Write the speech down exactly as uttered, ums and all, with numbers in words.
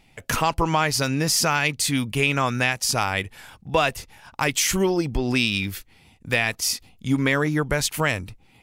compromise on this side to gain on that side. But I truly believe that you marry your best friend.